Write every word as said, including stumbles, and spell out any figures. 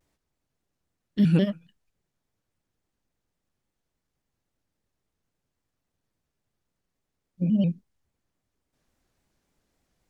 嗯哼。嗯哼。